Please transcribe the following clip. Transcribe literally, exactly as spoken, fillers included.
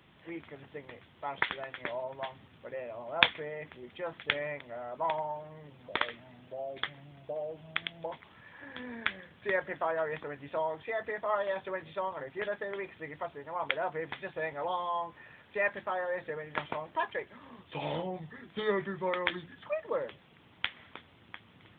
we can sing it faster than you all along, but it'll help if you just sing along. Boom, boom, boom. C M P F I R S twenty song, C M P F I R S twenty song, and if you don't say the week, sing it faster than you want, but help if you just sing along. C M P F I R S twenty song, Patrick. Song, C M P F I R S, Squidward.